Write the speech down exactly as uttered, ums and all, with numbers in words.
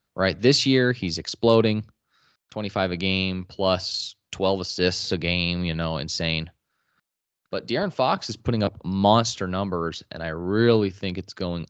right? This year, he's exploding, twenty-five a game plus twelve assists a game, you know, insane. But De'Aaron Fox is putting up monster numbers, and I really think it's going